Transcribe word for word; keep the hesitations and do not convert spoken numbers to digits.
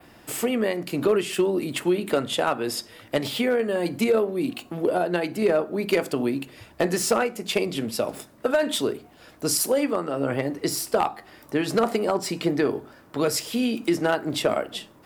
Free man can go to shul each week on Shabbos and hear an idea a week, an idea week after week, and decide to change himself. Eventually, the slave, on the other hand, is stuck. There is nothing else he can do because he is not in charge.